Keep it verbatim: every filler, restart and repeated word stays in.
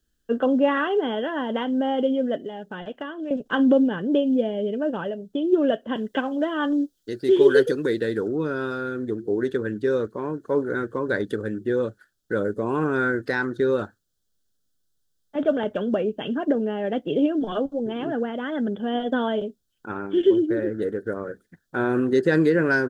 Con gái mà rất là đam mê đi du lịch là phải có nguyên album ảnh đem về thì nó mới gọi là một chuyến du lịch thành công đó anh. Vậy thì cô đã chuẩn bị đầy đủ ờ, dụng cụ đi chụp hình chưa? Có có có gậy chụp hình chưa? Rồi có ờ, cam chưa? Nói chung là chuẩn bị sẵn hết đồ nghề rồi đó, chỉ thiếu mỗi quần áo là qua đó là mình thuê thôi. À, ok, vậy được rồi. À, vậy thì anh nghĩ rằng là